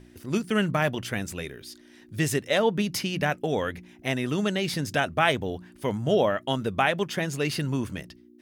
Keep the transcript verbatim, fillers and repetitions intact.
Lutheran Bible Translators. Visit L B T dot org and illuminations dot bible for more on the Bible translation movement.